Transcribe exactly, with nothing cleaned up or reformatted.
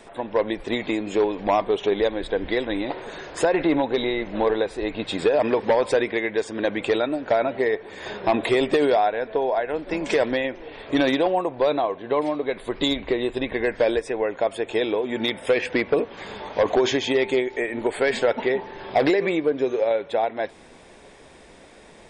From probably three teams जो वहां पे ऑस्ट्रेलिया में इस टाइम खेल रही हैं, सारी टीमों के लिए मोरलेस एक ही चीज है। हम लोग बहुत सारी क्रिकेट, जैसे मैंने अभी खेला ना, कहा ना कि हम खेलते हुए आ रहे हैं, तो आई डोंट थिंक कि हमें you know you don't want to burn out, you don't want to get fatigued कि जितनी क्रिकेट पहले से वर्ल्ड कप से खेल लो। यू नीड फ्रेश पीपल, और कोशिश ये है कि इनको फ्रेश रख के अगले भी इवन जो चार मैच